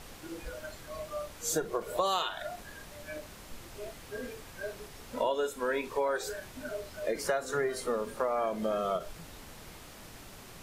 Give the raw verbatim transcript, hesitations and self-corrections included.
Semper Fi. All this Marine Corps accessories from, from uh,